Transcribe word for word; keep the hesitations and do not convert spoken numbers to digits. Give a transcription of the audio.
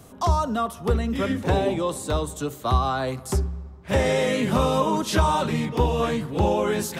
are not willing, prepare yourselves to fight. Hey ho, Charlie boy, war is coming.